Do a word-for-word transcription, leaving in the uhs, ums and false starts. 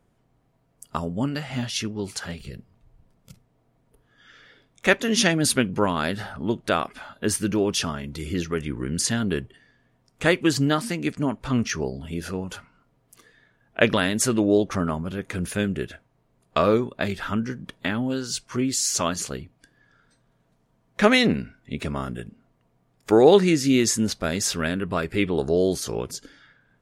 I wonder how she will take it. Captain Seamus McBride looked up as the door chime to his ready room sounded. Kate was nothing if not punctual, he thought. A glance at the wall chronometer confirmed it. Oh, eight hundred hours precisely. "Come in," he commanded. For all his years in space, surrounded by people of all sorts,